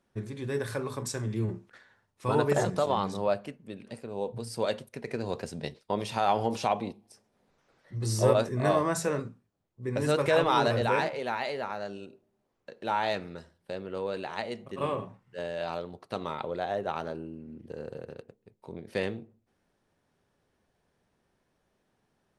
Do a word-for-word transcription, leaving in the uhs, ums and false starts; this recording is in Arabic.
الفيديو ده يدخل له خمسة مليون، ما انا فهو فاهم بيزنس طبعا، بالنسبه هو له. اكيد بالاخر، هو بص، هو اكيد كده كده هو كسبان، هو مش ع- هو مش عبيط. هو بالظبط. انما اه مثلا بس انا بالنسبه بتكلم لحمو على العائد، الغلبان، العائد على ال- العام، فاهم؟ اللي هو العائد ال- اه آه، على المجتمع، او العائد على ال آه، الكومي- فاهم؟